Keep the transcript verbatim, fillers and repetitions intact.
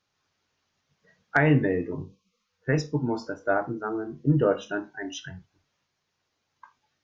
Eilmeldung: Facebook muss das Datensammeln in Deutschland einschränken.